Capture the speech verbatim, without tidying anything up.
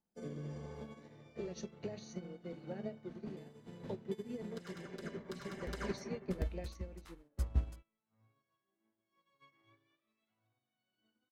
La subclasse derivada podria o podria no tenir la mateixa interfície que la classe original.